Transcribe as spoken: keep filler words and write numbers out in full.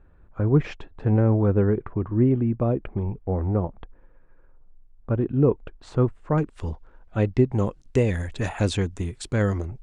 I wished to know whether it would really bite me or not, but it looked so frightful I did not dare to hazard the experiment.